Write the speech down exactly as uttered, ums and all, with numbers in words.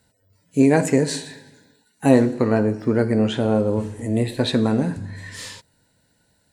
Y gracias a Él por la lectura que nos ha dado en esta semana